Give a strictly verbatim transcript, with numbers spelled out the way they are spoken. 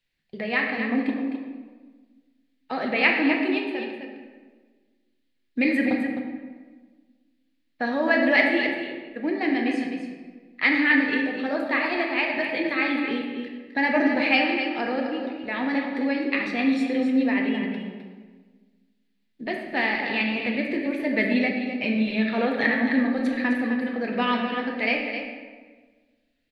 البياع كان ممكن اه البياع كان ممكن يكسب من الزبون. فهو دلوقتي الزبون لما مشي انا هعمل ايه؟ طب خلاص تعالى تعالى بس انت عايز ايه؟ فانا برضو بحاول اراضي العملاء بتوعي عشان يشتروا مني بعدين. بس ف يعني تجربه الفرصه البديله اني خلاص انا ممكن ما اخدش خمسه، ممكن اخد اربعه، ممكن اخد ثلاثه.